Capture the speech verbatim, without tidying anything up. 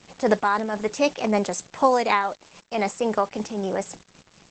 to the bottom of the tick and then just pull it out in a single continuous